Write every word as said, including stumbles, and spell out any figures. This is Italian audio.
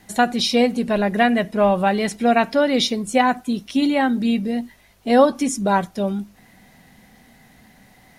stati scelti per la grande prova gli esploratori e scienziati Kilian Beebe e Otis Barton.